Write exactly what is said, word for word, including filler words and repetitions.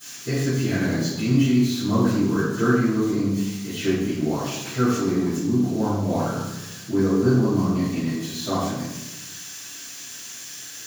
If the piano is dingy, smoky, or dirty looking, it should be washed carefully with lukewarm water with a little ammonia in it to soften it.